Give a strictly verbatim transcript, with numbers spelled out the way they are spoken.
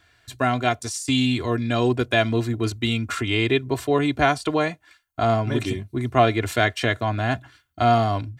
Brown got to see or know that that movie was being created before he passed away. Um, Maybe. We can, we can probably get a fact check on that. Um,